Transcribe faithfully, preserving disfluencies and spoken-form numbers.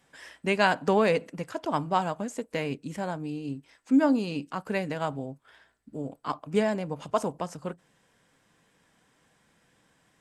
내가 "너의 내 카톡 안 봐."라고 했을 때 이 사람이 분명히 "아 그래. 내가 뭐 뭐 아 미안해. 뭐 바빠서 못 봤어." 그렇